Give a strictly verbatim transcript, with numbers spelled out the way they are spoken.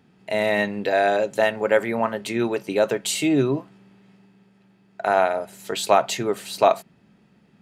and uh, then whatever you want to do with the other two uh, for slot two or for slot